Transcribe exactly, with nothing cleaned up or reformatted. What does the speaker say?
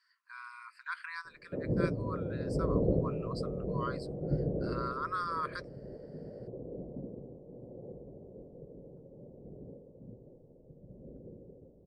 آآ في الآخر يعني اللي كان بيجتهد هو اللي سبق وهو اللي وصل اللي هو عايزه. آآ أنا حت